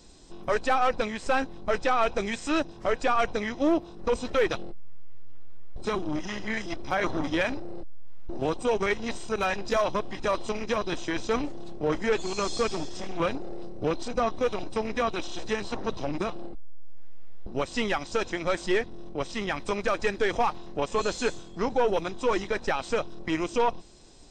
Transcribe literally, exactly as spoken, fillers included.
二加二等于三，二加二等于四，二加二等于五，都是对的。这无异于一派胡言。我作为伊斯兰教和比较宗教的学生，我阅读了各种经文，我知道各种宗教的时间是不同的。我信仰社群和谐，我信仰宗教间对话。我说的是，如果我们做一个假设，比如说